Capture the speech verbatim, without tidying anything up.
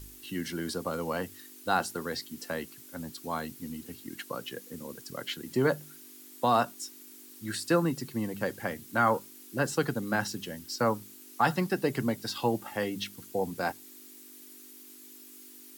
huge loser, by the way. That's the risk you take, and it's why you need a huge budget in order to actually do it. But you still need to communicate pain. Now, let's look at the messaging. So I think that they could make this whole page perform better.